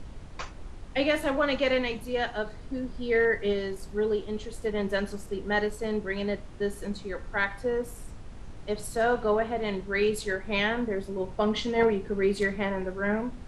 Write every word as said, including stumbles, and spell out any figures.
I guess I want to get an idea of who here is really interested in dental sleep medicine, bringing it, this into your practice. If so, go ahead and raise your hand. There's a little function there where you can raise your hand in the room.